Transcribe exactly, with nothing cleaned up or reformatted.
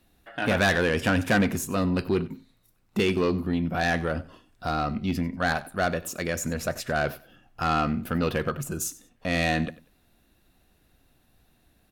Yeah, Viagra. He's trying, he's trying to make his own liquid Dayglow green Viagra um, using rat rabbits, I guess, in their sex drive um, for military purposes. And